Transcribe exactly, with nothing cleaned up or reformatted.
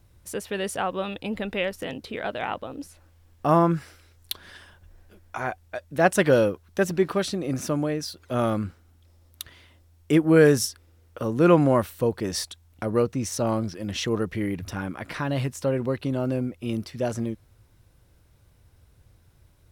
for this album in comparison to your other albums? Um, I, I that's like a that's a big question in some ways. Um, it was a little more focused. I wrote these songs in a shorter period of time. I kind of had started working on them in two thousand